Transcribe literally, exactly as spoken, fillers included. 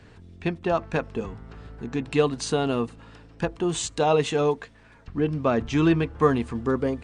Pimped Out Pepto, the good gelded son of Pepto's stylish oak, ridden by Julie McBurney from Burbank,